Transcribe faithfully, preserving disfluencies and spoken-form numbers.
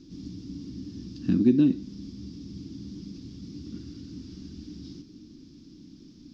Have a good night.